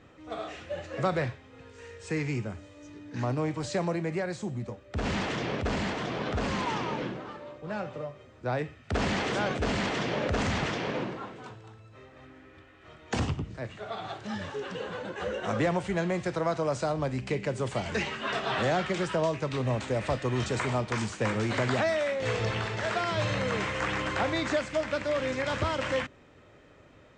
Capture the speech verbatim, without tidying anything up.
Vabbè, sei viva, ma noi possiamo rimediare subito. Un altro? Dai. Grazie. Ecco. Abbiamo finalmente trovato la salma di Checca Zofari. E anche questa volta Blu Notte ha fatto luce su un altro mistero italiano. Ehi! E vai! Amici ascoltatori, nella parte...